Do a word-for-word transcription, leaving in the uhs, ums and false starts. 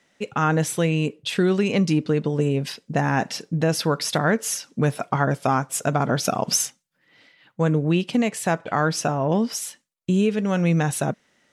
honestly, truly, and deeply believe that this work starts with our thoughts about ourselves. When we can accept ourselves, even when we mess up,